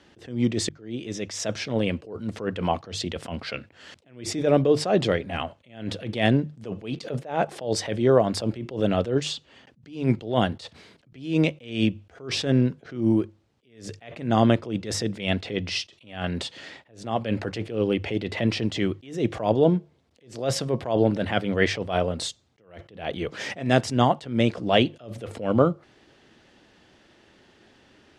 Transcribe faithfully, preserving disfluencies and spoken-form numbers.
with whom you disagree is exceptionally important for a democracy to function. And we see that on both sides right now. And again, the weight of that falls heavier on some people than others. Being blunt, being a person who is economically disadvantaged and has not been particularly paid attention to is a problem, is less of a problem than having racial violence directed at you. And that's not to make light of the former.